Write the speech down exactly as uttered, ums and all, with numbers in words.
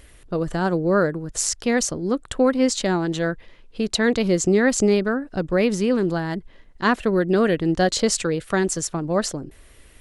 But without a word, with scarce a look toward his challenger, he turned to his nearest neighbor, a brave Zeeland lad, afterward noted in Dutch history Francis van Borselen.